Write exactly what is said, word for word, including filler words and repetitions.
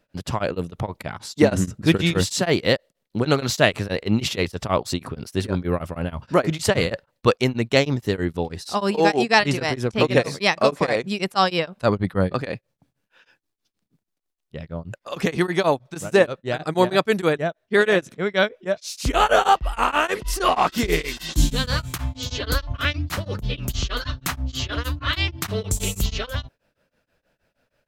the title of the podcast. Yes. Mm-hmm. Could you true. say it? We're not going to say it because it initiates a title sequence. This yeah. wouldn't be right for right now. Right. Could you say it, but in the game theory voice? Oh, you got, you got to do it. Take okay. it over. Yeah, go okay. for it. You, it's all you. That would be great. Okay. Yeah, go on. Okay, here we go. This Ready is it. Up. Yeah, I'm warming yeah. up into it. Yep. Here it is. Here we go. Yeah. Shut up! I'm talking. Shut up! Shut up! I'm talking. Shut up! Shut up! I'm talking. Shut up!